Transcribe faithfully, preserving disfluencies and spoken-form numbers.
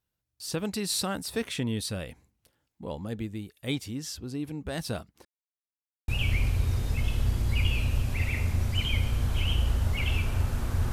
seventies science fiction, you say? Well, maybe the eighties was even better.